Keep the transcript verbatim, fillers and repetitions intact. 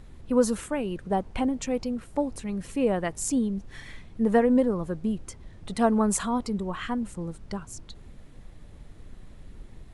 He was afraid with that penetrating, faltering fear that seemed, in the very middle of a beat, to turn one's heart into a handful of dust.